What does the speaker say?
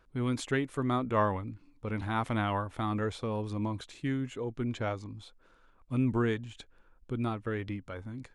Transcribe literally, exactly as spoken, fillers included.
We went straight for Mount Darwin, but in half an hour found ourselves amongst huge open chasms, unbridged, but not very deep, I think.